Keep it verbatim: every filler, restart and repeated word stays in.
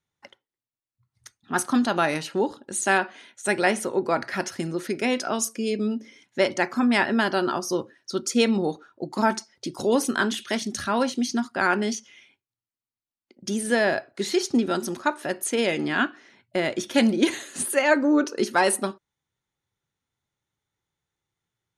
Was kommt da bei euch hoch? Ist da, ist da gleich so, oh Gott, Katrin, so viel Geld ausgeben? Da kommen ja immer dann auch so, so Themen hoch. Oh Gott, die Großen ansprechen, traue ich mich noch gar nicht. Diese Geschichten, die wir uns im Kopf erzählen, ja, äh, ich kenne die sehr gut. Ich weiß noch,